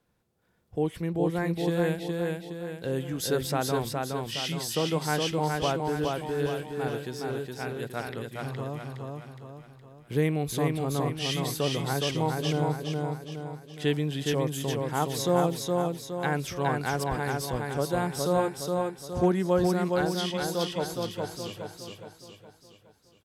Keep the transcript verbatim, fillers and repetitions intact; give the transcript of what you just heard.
حکمی بردن که یوسف سلام سلام شش سال و هشت ماه باید بره مراکز تربیت اخلاقی. ریمون سانتانا شش سال و هشت ماه، کوین ریچاردسون هفت سال، انتران از پنج سال تا ده سال، کوری وایز از شش سال تا پانزده سال.